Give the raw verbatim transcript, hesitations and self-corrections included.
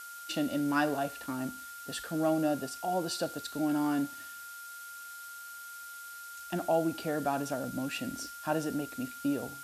in my lifetime, this corona, this all the stuff that's going on, and all we care about is our emotions. How does it make me feel?